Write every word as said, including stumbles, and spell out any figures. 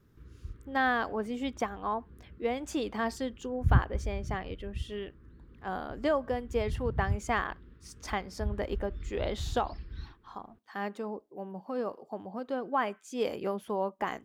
那我继续讲哦，缘起它是诸法的现象，也就是呃六根接触当下产生的一个觉受。好，它就我们会有我们会对外界有所感